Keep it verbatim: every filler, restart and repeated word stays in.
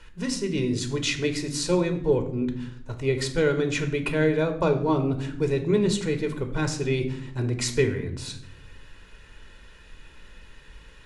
This it is which makes it so important that the experiment should be carried out by one with administrative capacity and experience.